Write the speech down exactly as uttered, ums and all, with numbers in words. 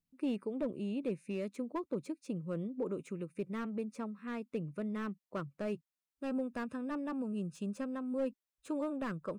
Kỳ cũng đồng ý để phía Trung Quốc tổ chức chỉnh huấn bộ đội chủ lực Việt Nam bên trong hai tỉnh Vân Nam, Quảng Tây. Ngày tám tháng năm năm một nghìn chín trăm năm mươi, Trung ương Đảng Cộng